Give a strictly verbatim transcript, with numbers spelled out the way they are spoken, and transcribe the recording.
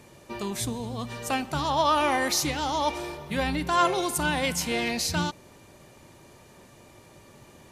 都说咱道儿小，远离大路在前上。